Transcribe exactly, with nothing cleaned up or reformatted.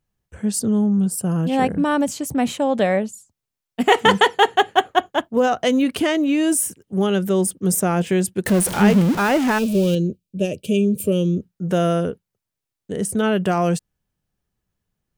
Personal massager. You're like, Mom, it's just my shoulders. Well, and you can use one of those massagers because mm-hmm. I I have one that came from the, it's not a dollar